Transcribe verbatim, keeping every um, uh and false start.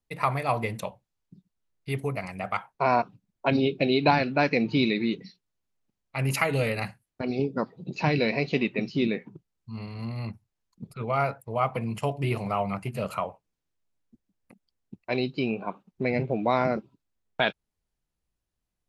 ที่ทำให้เราเรียนจบพี่พูดอย่างนั้นได้ปะอ่าอันนี้อันนี้ได้ได้เต็มที่เลยพี่อันนี้ใช่เลยนะอันนี้แบบใช่เลยให้เครดิตเต็มที่เลยอืมถือว่าถือว่าเป็นโชคดีของเราเนาะที่เจอเขาอันนี้จริงครับไม่งั้นผมว่า